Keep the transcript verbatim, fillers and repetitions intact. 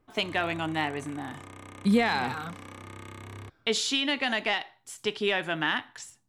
thing going on there, isn't there? Yeah. yeah. Is Sheena going to get sticky over Max?